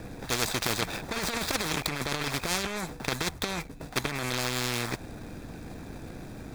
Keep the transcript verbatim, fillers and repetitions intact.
Cosa è successo? Quali sono state le ultime parole di Cairo? Che ha detto?